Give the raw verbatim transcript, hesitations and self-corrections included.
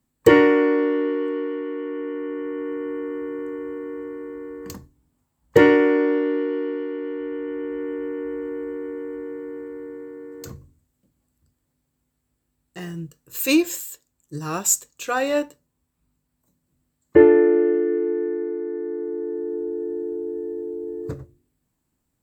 And fifth, last triad.